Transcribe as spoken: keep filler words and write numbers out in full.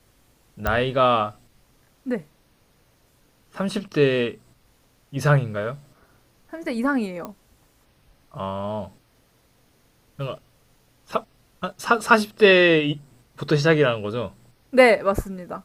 나이가 네. 삼십 대 이상인가요? 삼십 대 이상이에요. 어, 그러니까 사, 아, 사, 사십 대부터 시작이라는 거죠? 네, 맞습니다.